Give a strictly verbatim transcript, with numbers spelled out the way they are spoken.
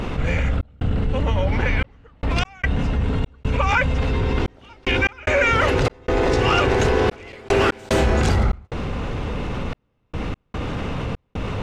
Man. Oh, man.